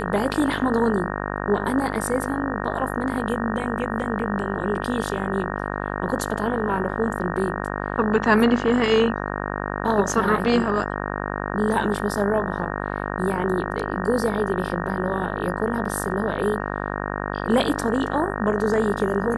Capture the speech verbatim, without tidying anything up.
اتبعت لي لحمضاني، وانا اساسا بقرف منها جدا جدا جدا، ما اقولكيش يعني ما كنتش بتعامل مع لحوم في البيت. طب بتعملي فيها ايه؟ اه فيعني بتسربيها بقى؟ لا مش بسربها، يعني جوزي عادي بيحبها اللي هو ياكلها، بس اللي هو ايه، لاقي طريقة برضو زي كده اللي هو